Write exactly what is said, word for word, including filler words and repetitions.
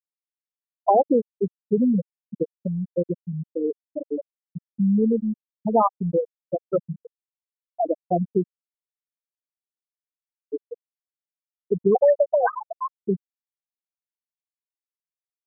All this is getting us to the same everything for the community has often been represented by the country. The door of the